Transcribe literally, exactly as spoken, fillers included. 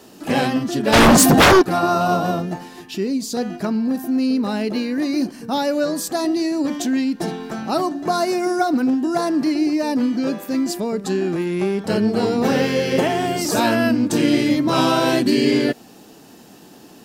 Can't you dance the polka? She said, come with me, my dearie, I will stand you a treat. I'll buy you rum and brandy and good things for to eat. And away, Santy, my dear.